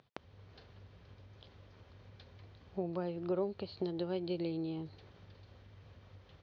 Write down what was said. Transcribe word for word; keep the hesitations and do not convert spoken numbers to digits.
убавь громкость на два деления